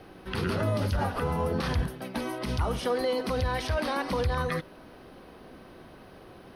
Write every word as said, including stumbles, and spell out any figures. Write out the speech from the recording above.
Au shole kona shona kona